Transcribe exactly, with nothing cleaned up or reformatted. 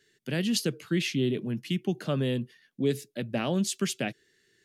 But I just appreciate it when people come in with a balanced perspective,